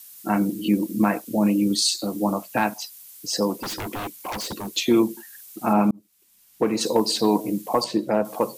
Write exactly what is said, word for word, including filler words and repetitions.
um, you might want to use uh, one of that. So this will be possible too. Um, what is also impossible, uh, po-